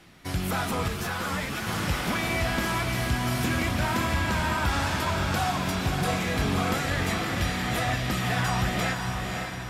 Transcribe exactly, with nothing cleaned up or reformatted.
Five for the time. We are to your mind. Make it work. Head down, head